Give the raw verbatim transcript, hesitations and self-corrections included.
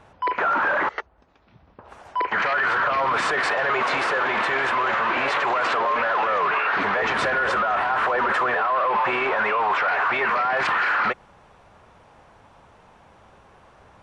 Contact. Your target is a column of six enemy T seventy-twos moving from east to west along that road. The convention center is about halfway between our O P and the oval track. Be advised...